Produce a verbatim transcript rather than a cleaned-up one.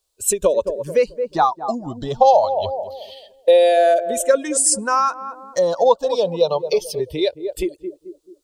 citat, väcka obehag. Eh, vi ska lyssna eh, återigen genom S V T till